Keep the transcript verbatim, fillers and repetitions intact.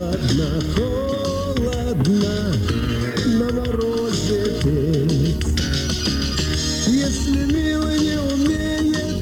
Холодно, холодно на морозе петь. Если милый не умеет